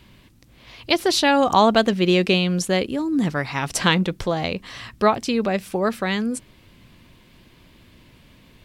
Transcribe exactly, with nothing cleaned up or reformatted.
It's a show all about the video games that you'll never have time to play, brought to you by four friends